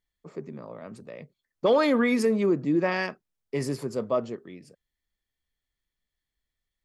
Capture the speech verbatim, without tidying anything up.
fifty milligrams a day. The only reason you would do that is if it's a budget reason.